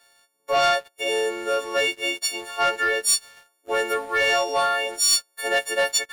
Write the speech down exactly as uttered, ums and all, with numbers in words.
But in the late eighteen hundreds, when the rail lines connected